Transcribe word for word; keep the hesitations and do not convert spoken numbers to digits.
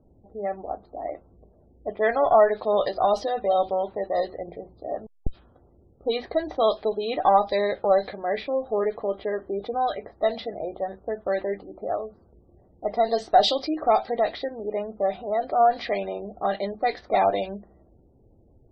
P M website. A journal article is also available for those interested. Please consult the lead author or Commercial Horticulture Regional Extension Agent for further details. Attend a specialty crop production meeting for hands-on training on insect scouting